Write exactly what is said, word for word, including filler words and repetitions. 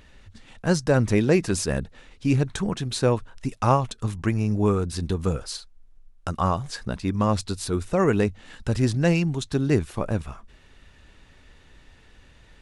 As Dante later said, he had taught himself the art of bringing words into verse, an art that he mastered so thoroughly that his name was to live forever.